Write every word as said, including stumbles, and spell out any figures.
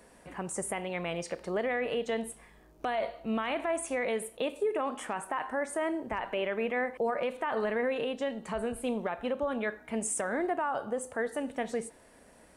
when it comes to sending your manuscript to literary agents. But my advice here is, if you don't trust that person, that beta reader, or if that literary agent doesn't seem reputable and you're concerned about this person potentially